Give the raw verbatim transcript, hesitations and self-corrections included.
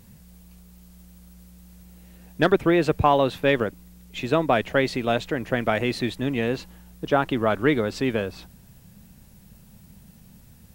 Number three is Apollo's Favorite. She's owned by Tracy Lester and trained by Jesus Nunez. The jockey Rodrigo Aceves.